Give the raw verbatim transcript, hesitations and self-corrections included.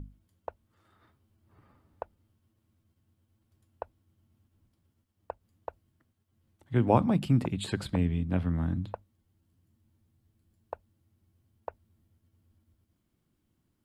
I could walk my king to h six maybe, never mind.